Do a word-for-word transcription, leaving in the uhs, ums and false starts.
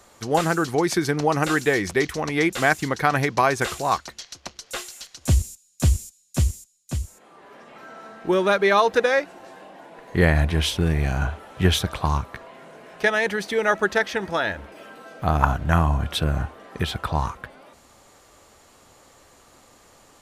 one hundred Voices in one hundred Days. Day twenty-eight, Matthew McConaughey buys a clock. Will that be all today? Yeah, just the, uh, just the clock. Can I interest you in our protection plan? Uh, no, it's a, it's a clock.